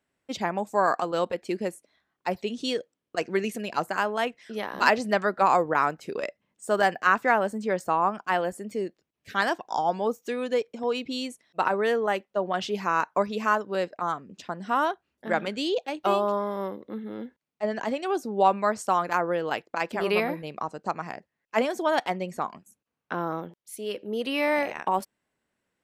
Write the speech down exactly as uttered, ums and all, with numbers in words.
Channel for a little bit too, because I think he like released something else that I liked. Yeah. But I just never got around to it. So then after I listened to your song, I listened to kind of almost through the whole E Ps, but I really liked the one she had or he had with um Chunha, uh-huh. Remedy, I think. Oh. Mm-hmm. And then I think there was one more song that I really liked, but I can't Meteor? remember the name off the top of my head. I think it was one of the ending songs. Oh, see, Meteor yeah. also